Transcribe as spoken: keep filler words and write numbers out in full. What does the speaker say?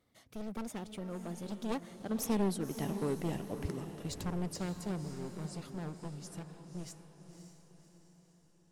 დილიდან საარჩევნო უბანზე რიგია, რომ სერიოზული დარღვევები არ ყოფილა. ეს თორმეტ საათზე ამოვიდა უბანზე ხმა უკვე მისცა მის